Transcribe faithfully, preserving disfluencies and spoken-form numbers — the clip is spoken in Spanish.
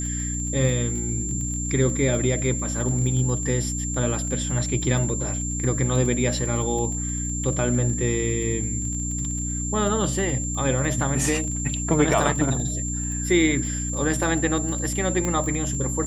Eh, creo que habría que pasar un mínimo test para las personas que quieran votar. Creo que no debería ser algo totalmente... Bueno, no lo sé. A ver, honestamente... Complicado. Honestamente no lo sé. Sí, honestamente no, no, es que no tengo una opinión súper fuerte.